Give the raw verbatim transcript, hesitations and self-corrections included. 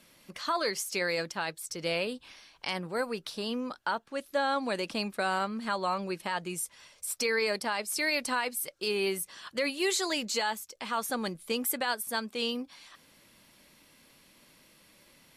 color stereotypes today and where we came up with them, where they came from, how long we've had these stereotypes. Stereotypes is, they're usually just how someone thinks about something.